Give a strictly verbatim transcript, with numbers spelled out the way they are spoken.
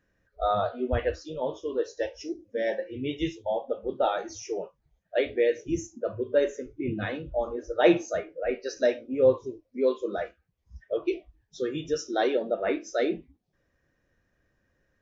Uh, you might have seen also the statue where the images of the Buddha is shown, right? Where he's the Buddha is simply lying on his right side, right? Just like we also we also lie. Okay, so he just lie on the right side.